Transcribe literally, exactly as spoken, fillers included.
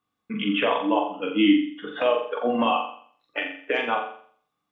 inshallah, on the need to serve the Ummah and stand up